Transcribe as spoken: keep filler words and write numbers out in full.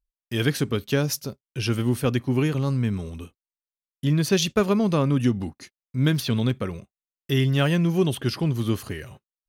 Et avec ce podcast, je vais vous faire découvrir l'un de mes mondes. Il ne s'agit pas vraiment d'un audiobook, même si on n'en est pas loin. Et il n'y a rien de nouveau dans ce que je compte vous offrir.